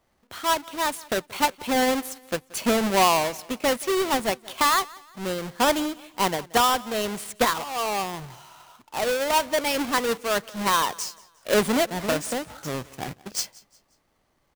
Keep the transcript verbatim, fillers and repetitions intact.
podcast for pet parents for Tim Walls, because he has a cat named Honey and a dog named Scout. Oh, I love the name Honey for a cat. Isn't it perfect? Perfect.